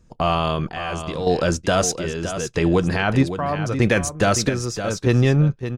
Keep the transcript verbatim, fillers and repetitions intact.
um, as the old as Dusk is, that they wouldn't have these problems. I think that's Dusk's opinion.